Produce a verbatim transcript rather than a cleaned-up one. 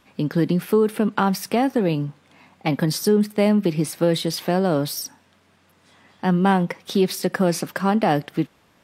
including food from alms gathering, and consumes them with his virtuous fellows. A monk keeps the codes of conduct with